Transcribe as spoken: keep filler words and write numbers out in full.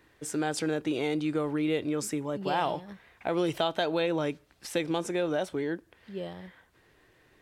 the semester, and at the end you go read it and you'll see like, yeah. wow, I really thought that way like six months ago. That's weird. Yeah.